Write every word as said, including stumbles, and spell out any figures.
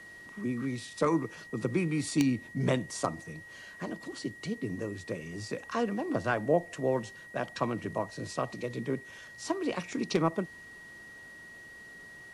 We, we showed that the B B C meant something. And, of course, it did in those days. I remember as I walked towards that commentary box and started to get into it, somebody actually came up and